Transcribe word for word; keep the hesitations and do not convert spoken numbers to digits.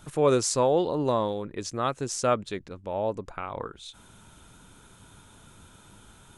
For the soul alone is not the subject of all the powers.